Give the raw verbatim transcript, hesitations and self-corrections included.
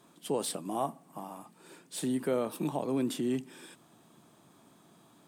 做什么啊，是一个很好的问题。